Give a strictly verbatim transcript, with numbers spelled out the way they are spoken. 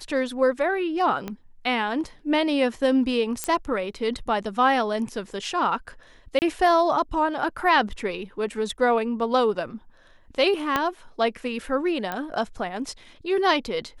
sisters were very young, and, many of them being separated by the violence of the shock, they fell upon a crab tree which was growing below them. They have, like the farina of plants, united